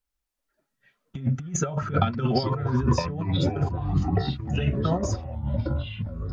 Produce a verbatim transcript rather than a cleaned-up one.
Gilt dies auch für andere Organisationen des öffentlichen Sektors?